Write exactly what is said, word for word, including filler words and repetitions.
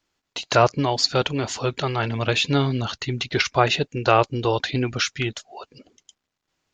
Die Datenauswertung erfolgt an einem Rechner, nachdem die gespeicherten Daten dorthin überspielt wurden.